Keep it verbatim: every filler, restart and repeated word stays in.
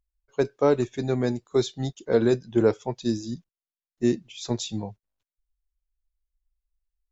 n'interprète pas les phénomènes cosmiques à l'aide de la fantaisie et du sentiment.